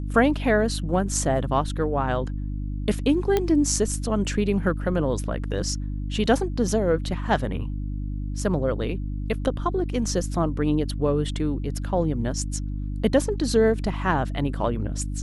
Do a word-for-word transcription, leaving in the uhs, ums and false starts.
Frank Harris once said of Oscar Wilde, "If England insists on treating her criminals like this, she doesn't deserve to have any." Similarly, if the public insists on bringing its woes to its columnists, it doesn't deserve to have any columnists.